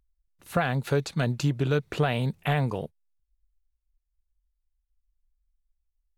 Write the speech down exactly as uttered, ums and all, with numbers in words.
Frankfurt mandibular plane angle.